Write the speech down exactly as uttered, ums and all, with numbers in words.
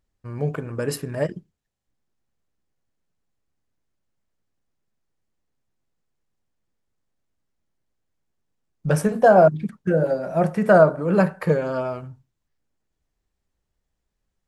ممكن باريس في النهائي. بس انت شفت ارتيتا بيقول لك آه،